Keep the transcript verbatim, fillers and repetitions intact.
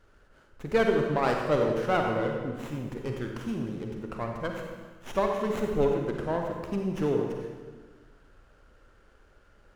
Together with my fellow traveller, who seemed to enter keenly into the contest, staunchly supported the cause of King George.